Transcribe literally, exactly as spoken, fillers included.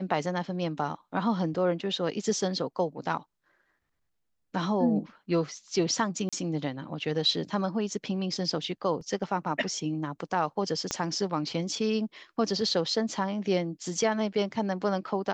摆在那份面包，然后很多人就说一直伸手够不到，然后有有上进心的人啊，我觉得是他们会一直拼命伸手去够，这个方法不行拿不到，或者是尝试往前倾，或者是手伸长一点，指甲那边看能不能抠到，